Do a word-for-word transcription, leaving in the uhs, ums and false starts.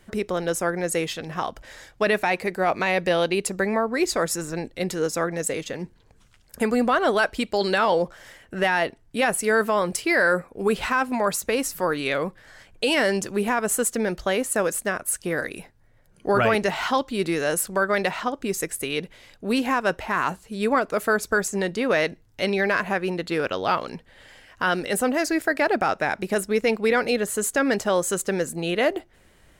people in this organization help? What if I could grow up my ability to bring more resources in, into this organization? And we want to let people know that, yes, you're a volunteer. We have more space for you. And we have a system in place, so it's not scary. We're right. going to help you do this. We're going to help you succeed. We have a path. You aren't the first person to do it, and you're not having to do it alone. Um, and sometimes we forget about that because we think we don't need a system until a system is needed.